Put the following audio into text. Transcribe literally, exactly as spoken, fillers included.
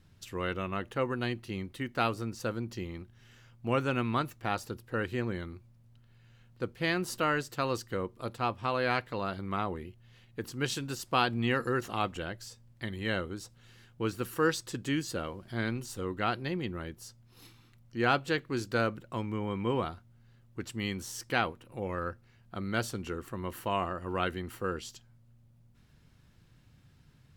Asteroid on October nineteenth, two thousand seventeen, more than a month past its perihelion. The Pan-STARRS telescope atop Haleakala in Maui, its mission to spot near-Earth objects, N E Os, was the first to do so, and so got naming rights. The object was dubbed Oumuamua, which means scout or a messenger from afar arriving first.